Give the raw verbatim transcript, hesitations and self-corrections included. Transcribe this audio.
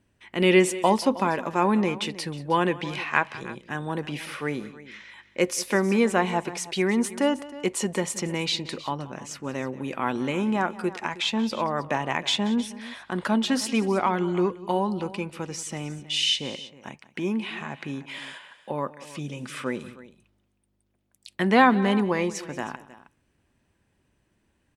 And it is also part of our nature to want to be happy and want to be free. It's, for me, as I have experienced it, it's a destination to all of us, whether we are laying out good actions or bad actions. Unconsciously, we are lo- all looking for the same shit, like being happy or feeling free. And there are many ways for that.